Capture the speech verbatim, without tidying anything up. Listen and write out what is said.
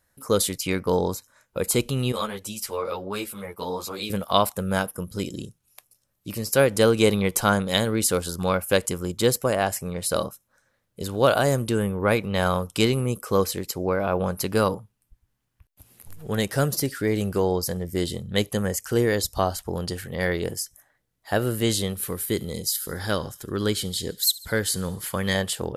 closer to your goals, or taking you on a detour away from your goals or even off the map completely. You can start delegating your time and resources more effectively just by asking yourself, is what I am doing right now getting me closer to where I want to go? When it comes to creating goals and a vision, make them as clear as possible in different areas. Have a vision for fitness, for health, relationships, personal, financial,